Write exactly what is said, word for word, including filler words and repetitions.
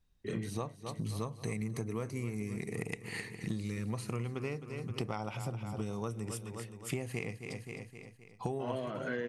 بالظبط بالظبط. يعني انت دلوقتي الماستر اولمبياد بتبقى على حسب وزن جسمك، فيها فئات. هو اه، المفروض